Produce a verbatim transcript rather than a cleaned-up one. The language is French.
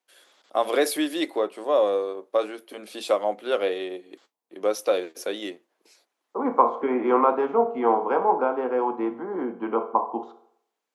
Un vrai suivi, quoi, tu vois, euh, pas juste une fiche à remplir et, et basta, et ça y est. Oui, parce qu'il y en a des gens qui ont vraiment galéré au début de leur parcours